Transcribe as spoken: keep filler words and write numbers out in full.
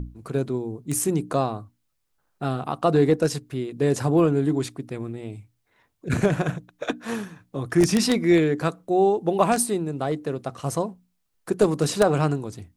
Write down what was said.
그래도 있으니까, 아, 아까도 얘기했다시피 내 자본을 늘리고 싶기 때문에 어, 그 지식을 갖고 뭔가 할 수 있는 나이대로 딱 가서 그때부터 시작을 하는 거지.